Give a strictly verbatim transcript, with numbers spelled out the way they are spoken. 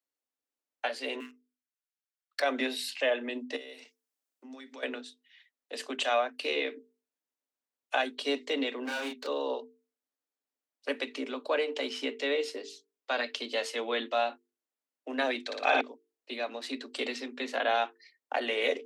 hacen cambios realmente muy buenos. Escuchaba que hay que tener un hábito, repetirlo cuarenta y siete veces para que ya se vuelva un hábito, algo. Digamos, si tú quieres empezar a, a leer,